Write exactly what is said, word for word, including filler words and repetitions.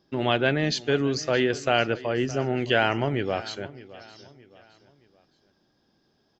اومدنش به روزهای سرد پاییزمون گرما میبخشه.